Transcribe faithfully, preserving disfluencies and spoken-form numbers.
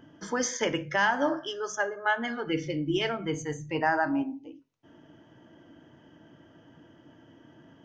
Fue cercado y los alemanes lo defendieron desesperadamente.